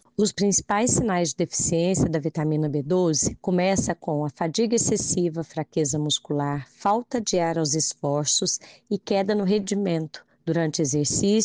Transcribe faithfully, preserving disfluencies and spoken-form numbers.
Os principais sinais de deficiência da vitamina B doze começam com a fadiga excessiva, fraqueza muscular, falta de ar aos esforços e queda no rendimento durante exercício